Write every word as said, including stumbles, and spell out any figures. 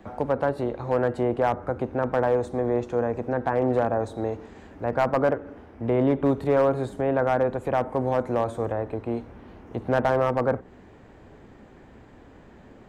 आपको पता चाहिए होना चाहिए कि आपका कितना पढ़ाई उसमें वेस्ट हो रहा है, कितना टाइम जा रहा है उसमें। लाइक आप अगर डेली टू थ्री आवर्स उसमें ही लगा रहे हो तो फिर आपको बहुत लॉस हो रहा है, क्योंकि इतना टाइम आप अगर